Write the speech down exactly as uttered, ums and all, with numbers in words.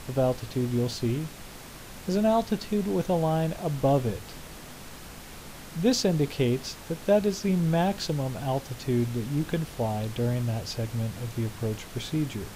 of altitude you'll see is an altitude with a line above it. This indicates that that is the maximum altitude that you can fly during that segment of the approach procedure.